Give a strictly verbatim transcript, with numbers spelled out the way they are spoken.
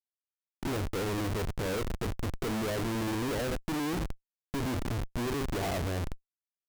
nach einiger Zeit hat sich der Morgen Nemo aufgelöst, so wie passiert Lava.